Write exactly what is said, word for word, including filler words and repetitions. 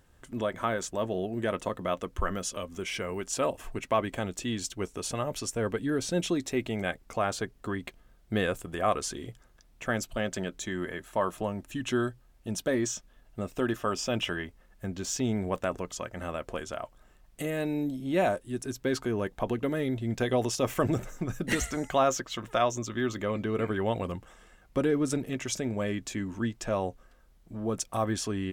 like highest level, we got to talk about the premise of the show itself, which Bobby kind of teased with the synopsis there. But you're essentially taking that classic Greek myth of the Odyssey, transplanting it to a far-flung future in space in the thirty-first century, and just seeing what that looks like and how that plays out. And yeah, it's, it's basically like public domain. You can take all the stuff from the, the distant classics from thousands of years ago and do whatever you want with them. But it was an interesting way to retell what's obviously